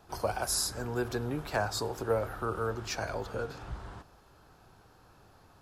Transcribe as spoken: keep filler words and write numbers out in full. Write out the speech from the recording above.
class and lived in Newcastle throughout her early childhood.